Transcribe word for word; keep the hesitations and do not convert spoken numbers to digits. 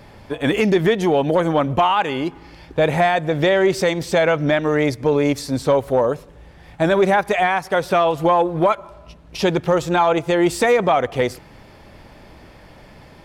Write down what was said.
an individual, more than one body, that had the very same set of memories, beliefs, and so forth. And then we'd have to ask ourselves, well, what should the personality theory say about a case?